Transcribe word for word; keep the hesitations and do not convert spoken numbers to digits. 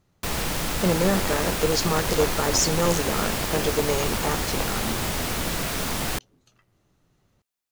In America, it is marketed by Sunovion under the name Aptiom.